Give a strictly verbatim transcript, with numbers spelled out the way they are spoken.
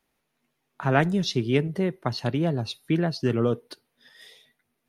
Al año siguiente pasaría a las filas del Olot.